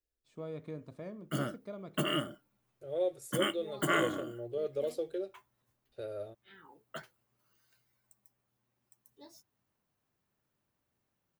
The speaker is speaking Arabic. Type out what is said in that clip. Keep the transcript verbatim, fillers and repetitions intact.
شويه كده، انت فاهم، انت نفس الكلام اكيد. اه بس برضه انا كده عشان موضوع الدراسه وكده ف